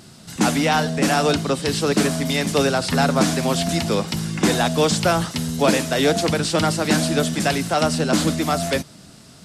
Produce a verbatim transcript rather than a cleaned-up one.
Había alterado el proceso de crecimiento de las larvas de mosquito y en la costa cuarenta y ocho personas habían sido hospitalizadas en las últimas veinte